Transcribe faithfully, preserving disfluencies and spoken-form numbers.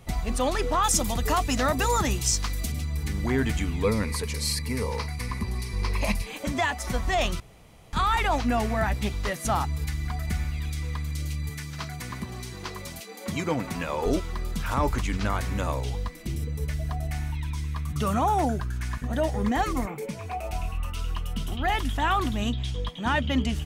It's only possible to copy their abilities. Where did you learn such a skill? That's the thing. I don't know where I picked this up. You don't know? How could you not know? Dunno. I don't remember. Red found me, and I've been defeated.